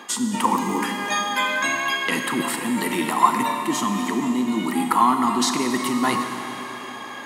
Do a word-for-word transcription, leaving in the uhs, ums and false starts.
Tårnbord. Jeg tok frem det lille arket som Jon i Nordikaren hadde skrevet til meg.